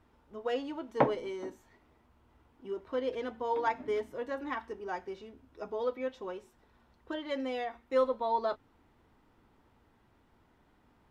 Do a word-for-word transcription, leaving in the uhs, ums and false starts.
the way you would do it is you would put it in a bowl like this, or it doesn't have to be like this. You a bowl of your choice. Put it in there, fill the bowl up.